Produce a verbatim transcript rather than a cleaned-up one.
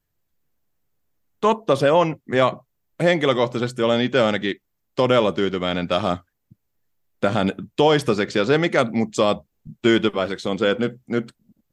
Totta se on, ja henkilökohtaisesti olen itse ainakin todella tyytyväinen tähän, tähän toistaiseksi, ja se mikä mut saa tyytyväiseksi on se, että nyt, nyt